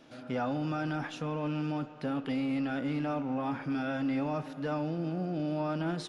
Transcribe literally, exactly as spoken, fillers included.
يوم نحشر المتقين إلى الرحمن وفدا ونسأل